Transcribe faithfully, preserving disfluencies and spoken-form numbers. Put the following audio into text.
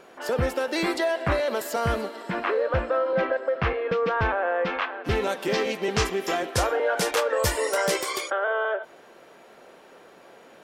So Mister D J, play my song. Play my song and make me feel alright. Me not care if me miss me flight. Tell me I'm gonna tonight.